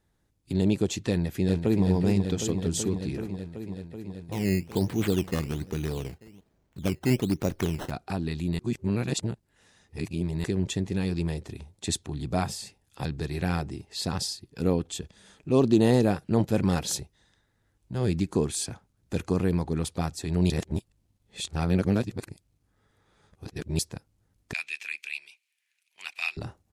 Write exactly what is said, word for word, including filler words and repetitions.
Il nemico ci tenne fino al primo momento sotto il suo tiro. Ho un confuso ricordo di quelle ore. Dal punto di partenza alle linee e Ghimine che un centinaio di metri, cespugli bassi, alberi radi, sassi, rocce. L'ordine era non fermarsi. Noi di corsa percorremmo quello spazio in un'etni. Cadde tra i primi. Una palla